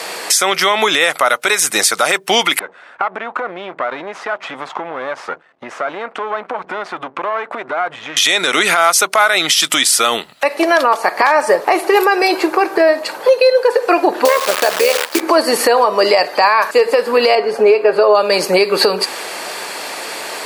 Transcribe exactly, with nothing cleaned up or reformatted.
A eleição de uma mulher para a presidência da República abriu caminho para iniciativas como essa e salientou a importância do pró-equidade de gênero e raça para a instituição. Aqui na nossa casa é extremamente importante. Ninguém nunca se preocupou para saber que posição a mulher está, se as mulheres negras ou homens negros são...